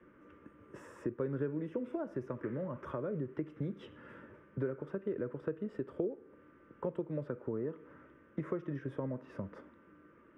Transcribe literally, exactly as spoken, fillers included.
c'est pas une révolution en soi, c'est simplement un travail de technique de la course à pied. La course à pied, c'est trop. Quand on commence à courir, il faut acheter des chaussures amortissantes.